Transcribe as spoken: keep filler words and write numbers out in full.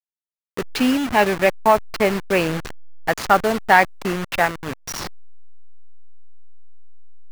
The team had a record ten reigns as Southern Tag Team Champions.